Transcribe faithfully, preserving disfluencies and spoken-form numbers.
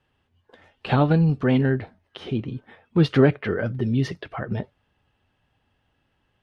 Calvin Brainerd Cady was director of the music department.